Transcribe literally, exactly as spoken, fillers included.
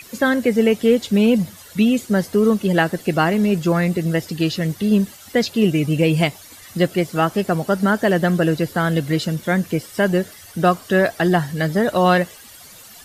किसान के जिले केच में बीस मजदूरों की हलाकत के बारे में ज्वाइंट इन्वेस्टिगेशन टीम तश्कील दे दी गई है, जबकि इस वाक़े का मुकदमा कल अदम बलूचिस्तान लिबरेशन फ्रंट के सदर डॉक्टर अल्लाह नजर और